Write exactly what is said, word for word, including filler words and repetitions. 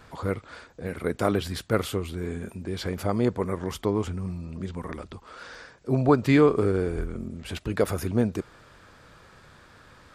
coger eh, retales dispersos de, de esa infamia y ponerlos todos en un mismo relato. Un buen tío eh, se explica fácilmente.